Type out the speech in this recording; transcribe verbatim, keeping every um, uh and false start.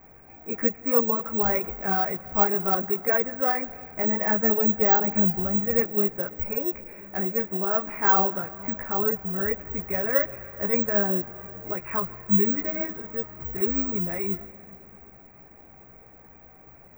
It could still look like uh, it's part of a Good Guy design, and then as I went down, I kind of blended it with the pink, and I just love how the two colors merged together. I think the, like how smooth it is, is just so nice.